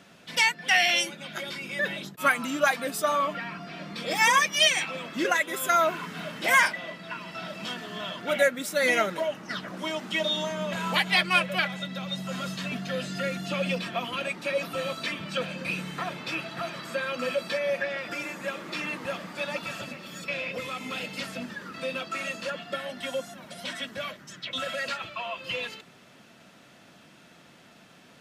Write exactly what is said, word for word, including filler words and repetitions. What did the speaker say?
That thing. Frank, do you like this song? Hell yeah. You like this song? Yeah. What they be saying on it? We'll get along. What that motherfucker? Told you a hundred K for a feature. Eat up, eat up, sound of the bed. Beat it up, beat it up. Then I get some. Well, I might get some. Then I beat it up. Don't give a fuck. Switch it up. Live it up. Oh, yes.